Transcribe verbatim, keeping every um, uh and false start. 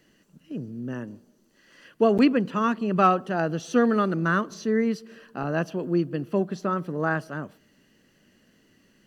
Amen. Well, we've been talking about uh, the Sermon on the Mount series. Uh, that's what we've been focused on for the last, I don't know,